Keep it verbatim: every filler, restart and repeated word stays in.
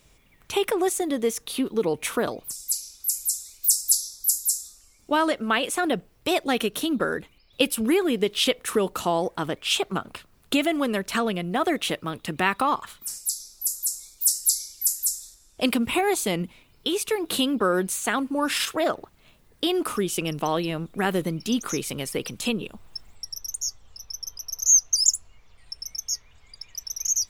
Take a listen to this cute little trill. While it might sound a bit like a kingbird, it's really the chip trill call of a chipmunk, given when they're telling another chipmunk to back off. In comparison, eastern kingbirds sound more shrill, increasing in volume rather than decreasing as they continue.